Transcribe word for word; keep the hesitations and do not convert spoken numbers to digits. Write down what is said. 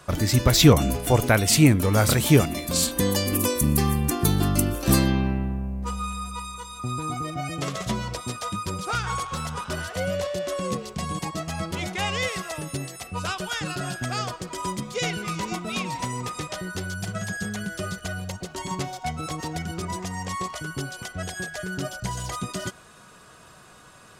Participación, fortaleciendo las regiones.